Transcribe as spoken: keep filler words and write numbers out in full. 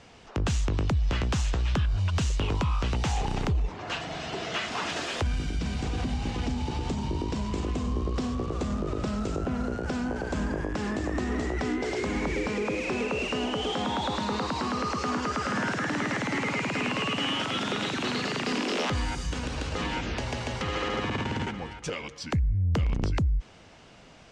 Immortality.